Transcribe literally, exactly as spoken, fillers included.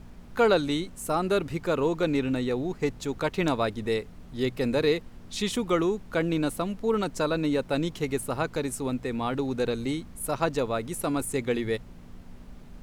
ಮಕ್ಕಳಲ್ಲಿ ಸಾಂದರ್ಭಿಕ ರೋಗನಿರ್ಣಯವು ಹೆಚ್ಚು ಕಠಿಣವಾಗಿದೆ, ಏಕೆಂದರೆ ಶಿಶುಗಳು ಕಣ್ಣಿನ ಸಂಪೂರ್ಣ ಚಲನೆಯ ತನಿಖೆಗೆ ಸಹಕರಿಸುವಂತೆ ಮಾಡುವುದರಲ್ಲಿ ಸಹಜವಾಗಿ ಸಮಸ್ಯೆಗಳಿವೆ.